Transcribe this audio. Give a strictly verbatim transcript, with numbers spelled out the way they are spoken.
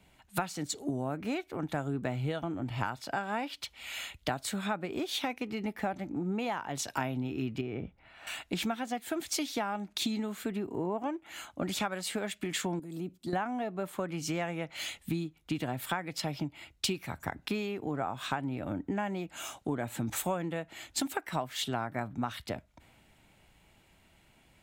Was ins Ohr geht und darüber Hirn und Herz erreicht, dazu habe ich, Heike Dine Körting, mehr als eine Idee. Ich mache seit fünfzig Jahren Kino für die Ohren und ich habe das Hörspiel schon geliebt, lange bevor die Serie wie die drei Fragezeichen, T K K G oder auch Hanni und Nanni oder Fünf Freunde zum Verkaufsschlager machte.